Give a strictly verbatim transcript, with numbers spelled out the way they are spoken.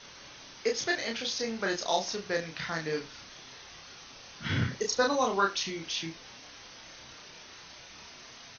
It's been interesting, but it's also been kind of, it's been a lot of work to to